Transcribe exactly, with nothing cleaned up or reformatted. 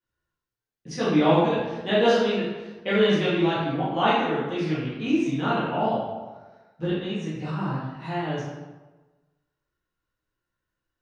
It's gonna be all good. That doesn't mean that everything's gonna be like you want like it or things are gonna be easy, not at all. But it means that God has